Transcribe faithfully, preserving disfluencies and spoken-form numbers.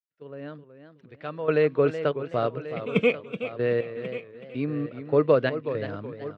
וכמה עולה גולדסטאר בפאב, ואם הכל בו עדיין קיים,